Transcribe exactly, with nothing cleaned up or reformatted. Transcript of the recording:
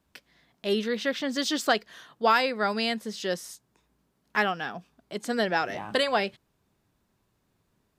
age restrictions. It's just like Y A romance is just, I don't know. It's something about it. Yeah. But anyway,